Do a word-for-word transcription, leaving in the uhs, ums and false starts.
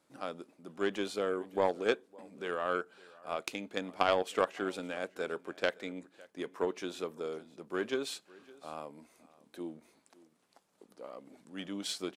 Uh, the, the bridges are well lit. There are uh, kingpin pile structures in that that are protecting the approaches of the, the bridges um, to um, reduce the